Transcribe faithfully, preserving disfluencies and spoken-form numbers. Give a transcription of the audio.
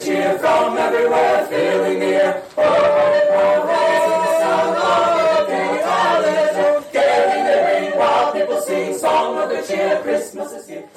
Cheer from everywhere, filling the air. Oh, oh, oh, raising the sound of the Catholic, getting the ring while people sing song of the cheer. Christmas is here.